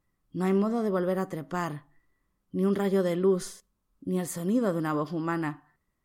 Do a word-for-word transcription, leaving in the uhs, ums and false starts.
No hay modo de volver a trepar, ni un rayo de luz, ni el sonido de una voz humana.